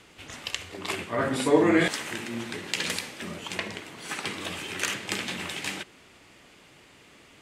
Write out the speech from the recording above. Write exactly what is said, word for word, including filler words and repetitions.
Para questo oro ne